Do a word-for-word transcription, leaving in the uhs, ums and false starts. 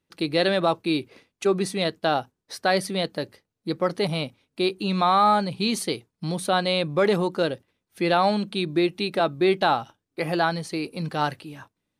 کے گیارہویں باب کی چوبیسویں آیت تا ستائیسویں آیت تک یہ پڑھتے ہیں کہ ایمان ہی سے موسیٰ نے بڑے ہو کر فرعون کی بیٹی کا بیٹا کہلانے سے انکار کیا۔